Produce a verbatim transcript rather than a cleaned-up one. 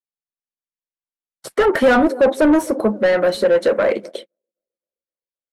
Cidden kıyamet kopsa nasıl kopmaya başlar acaba ilk?